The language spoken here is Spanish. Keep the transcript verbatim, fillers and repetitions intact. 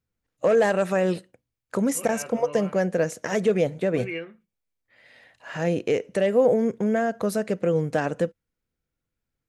Hola Rafael, ¿cómo estás? Hola, ¿Cómo ¿cómo te va? encuentras? Ah, yo bien, yo Muy bien. bien. Ay, eh, traigo un- una cosa que preguntarte.